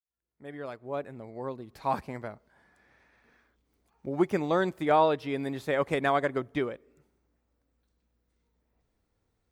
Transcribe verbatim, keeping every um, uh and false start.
Maybe you're like, what in the world are you talking about? Well, we can learn theology and then just say, okay, now I got to go do it.